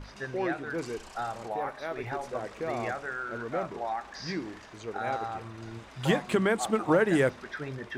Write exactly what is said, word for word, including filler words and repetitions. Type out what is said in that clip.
Then or the other visit uh, blocks, we held the, the other and remember, uh, blocks. You deserve an advocate. Um, Get commencement ready at between the two.